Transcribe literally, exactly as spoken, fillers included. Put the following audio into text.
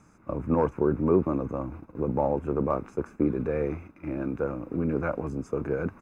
of northward movement of the, the bulge at about six feet a day, and uh, we knew that wasn't so good.